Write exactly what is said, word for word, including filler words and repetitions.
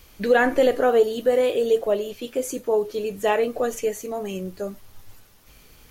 Durante le prove libere e le qualifiche si può utilizzare in qualsiasi momento.